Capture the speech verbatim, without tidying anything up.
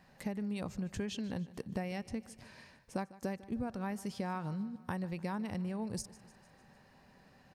Academy of Nutrition and Dietetics sagt seit über dreißig Jahren, eine vegane Ernährung ist